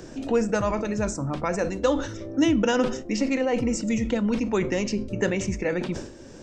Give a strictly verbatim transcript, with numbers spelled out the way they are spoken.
coisa da nova atualização, rapaziada. Então, lembrando, deixa aquele like nesse vídeo que é muito importante e também se inscreve aqui